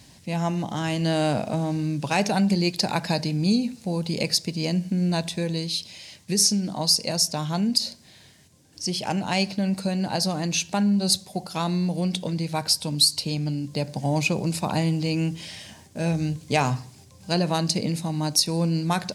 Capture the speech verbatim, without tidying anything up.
Wir haben eine ähm, breit angelegte Akademie, wo die Expedienten natürlich Wissen aus erster Hand sich aneignen können. Also ein spannendes Programm rund um die Wachstumsthemen der Branche und vor allen Dingen ähm, ja, relevante Informationen, Markt